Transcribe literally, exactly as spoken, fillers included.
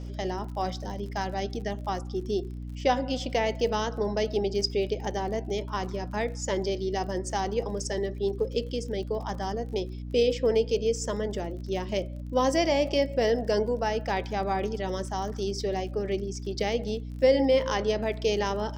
के खिलाफ फौजदारी कार्रवाई की दरख्वास्त की थी। शाह की शिकायत के बाद मुंबई की मजिस्ट्रेट अदालत ने आलिया भट्ट, संजय लीला भंसाली और मुसन्निफीन को इक्कीस मई को अदालत में पेश होने के लिए समन जारी किया है। वाज़ेह रहे कि फिल्म गंगूबाई काठियावाड़ी रवां साल तीस जुलाई को रिलीज की जाएगी। फिल्म में आलिया भट्ट के अलावा